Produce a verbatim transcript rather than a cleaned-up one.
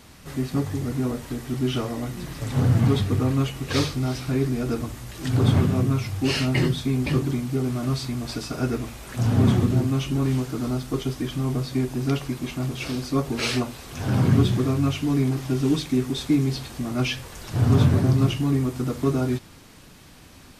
Смотри, делать, прибежала мать. Господар naš, počasti nas hajirli adabom. Gospodar naš, put nas u svim dobrim djelima nosimo se sa adabom. Gospodar naš, molimo te da nas počastiš na oba svijeta i zaštitiš nas od svakoga zla. Gospodar naš, molimo te za uspjeh u svim ispitima našim. Gospodar naš, molimo te da podariš